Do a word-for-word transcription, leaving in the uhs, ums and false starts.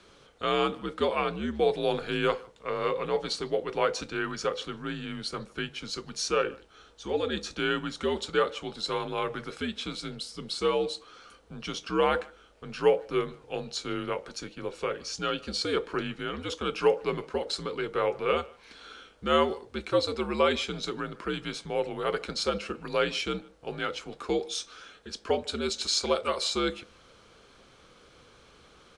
And we've got our new model on here, uh, and obviously what we'd like to do is actually reuse them features that we'd saved. So all I need to do is go to the actual design library, the features themselves, and just drag and drop them onto that particular face. Now you can see a preview, and I'm just going to drop them approximately about there. Now, because of the relations that were in the previous model, we had a concentric relation on the actual cuts. It's prompting us to select that circular